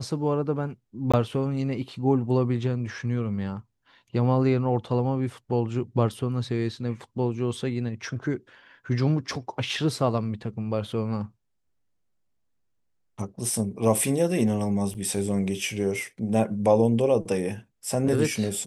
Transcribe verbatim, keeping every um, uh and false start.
Aslında bu arada ben Barcelona'nın yine iki gol bulabileceğini düşünüyorum ya. Yamal yerine ortalama bir futbolcu, Barcelona seviyesinde bir futbolcu olsa yine, çünkü hücumu çok aşırı sağlam bir takım Barcelona. Haklısın. Rafinha da inanılmaz bir sezon geçiriyor. Ne, Ballon d'Or adayı. Sen ne Evet. düşünüyorsun?